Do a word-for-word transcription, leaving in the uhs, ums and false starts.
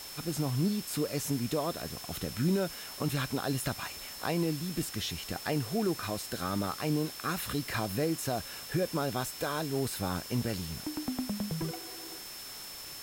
Habe es noch nie zu essen wie dort, also auf der Bühne, und wir hatten alles dabei. Eine Liebesgeschichte, ein Holocaust-Drama, einen Afrika-Wälzer. Hört mal, was da los war in Berlin.